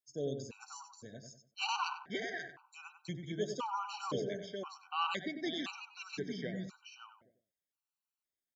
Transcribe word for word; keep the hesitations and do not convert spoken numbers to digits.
still exist. Yeah. Do people still show them shows? I think they just do the show.